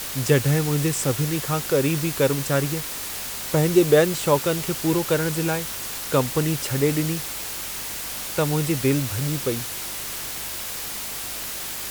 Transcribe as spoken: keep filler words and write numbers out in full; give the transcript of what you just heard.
जॾहिं मुंहिंजे सभिनी खां क़रीबी कर्मचारीअ पंहिंजे ॿियनि शौक़नि खे पूरो करण जे लाइ कम्पनी छॾे ॾिनी, त मुंहिंजी दिलि भॼी पेई।